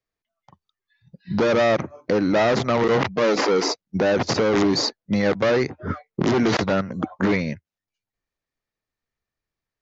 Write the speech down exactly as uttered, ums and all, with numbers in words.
There are a large number of buses that service nearby Willesden Green.